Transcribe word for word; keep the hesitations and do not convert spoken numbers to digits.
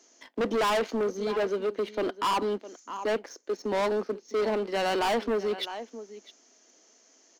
mit Live-Musik, also wirklich von abends sechs bis morgens um zehn haben die da Live-Musik.